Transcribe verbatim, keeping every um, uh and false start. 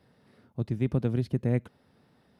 Οτιδήποτε βρίσκεται έξω